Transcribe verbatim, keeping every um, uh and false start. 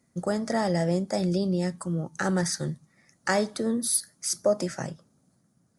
Se encuentra a la venta en línea como Amazon, iTunes, Spotify.